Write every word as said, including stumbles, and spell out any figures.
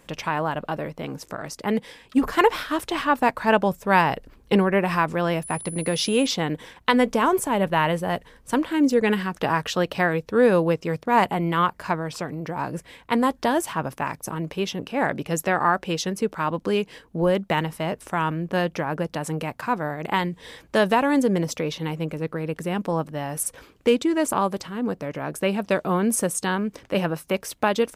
to try a lot of other things first. And you kind of have to have that credible threat in order to have really effective negotiation. And the downside of that is that sometimes you're going to have to actually carry through with your threat and not cover certain drugs. And that does have effects on patient care because there are patients who probably would benefit from the drug that doesn't get covered. And the Veterans Administration, I think, is a great example of this. They do this all the time with their drugs. They have their own system. They have a fixed budget